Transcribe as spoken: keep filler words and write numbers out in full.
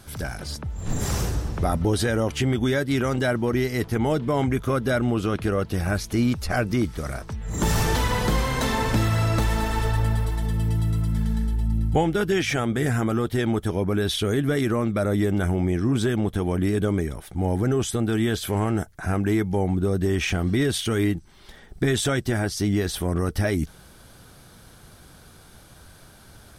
است. و عباس عراقچی میگوید ایران درباره اعتماد به آمریکا در مذاکرات هسته‌ای تردید دارد. بامداد شنبه حملات متقابل اسرائیل و ایران برای نهمین روز متوالی ادامه یافت. معاون استانداری اصفهان حمله بامداد شنبه اسرائیل به سایت هسته‌ای اصفهان را تایید